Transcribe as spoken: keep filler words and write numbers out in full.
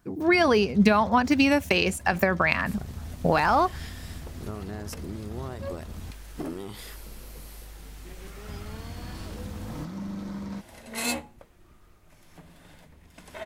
really don't want to be the face of their brand. Well, don't ask me why, but meh.